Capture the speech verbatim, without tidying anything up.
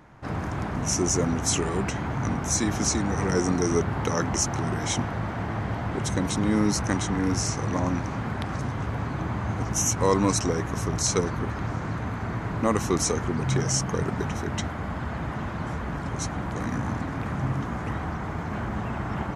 This is Emirates Road, and see if you see in the horizon there's a dark discoloration which continues, continues along. It's almost like a full circle. Not a full circle, but yes, quite a bit of it.